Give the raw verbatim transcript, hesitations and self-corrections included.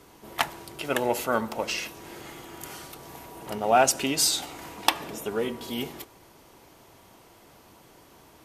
Give it a little firm push. And the last piece is the RAID key.